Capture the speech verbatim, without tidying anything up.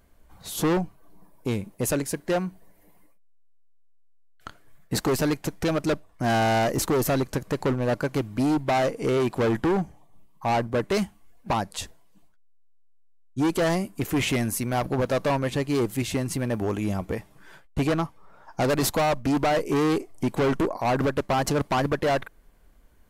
सो ए, ऐसा लिख सकते हैं हम। इसको ऐसा लिख सकते हैं, मतलब आ, इसको ऐसा लिख सकते हैं कुल मिलाकर के B bye A equal to आठ बटे पांच। ये क्या है, इफिशियंसी। मैं आपको बताता हूं हमेशा कि एफिशिएंसी मैंने बोली यहाँ पे, ठीक है ना। अगर इसको आप b bye A equal to आठ बटे पांच, अगर पांच बटे आठ